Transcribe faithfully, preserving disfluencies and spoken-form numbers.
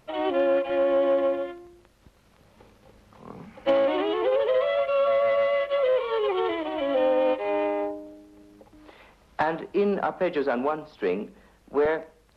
And in arpeggios on one string, where